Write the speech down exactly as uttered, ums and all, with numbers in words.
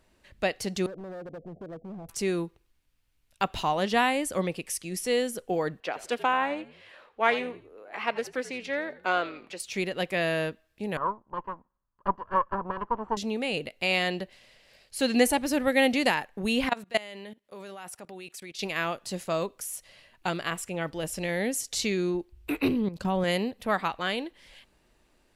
But to do it in a way that doesn't feel like you have to apologize or make excuses or justify why you had this procedure, um, just treat it like a, you know, like a, a, a medical decision you made. And so in this episode, we're going to do that. We have been, over the last couple weeks, reaching out to folks, um, asking our listeners to call in to our hotline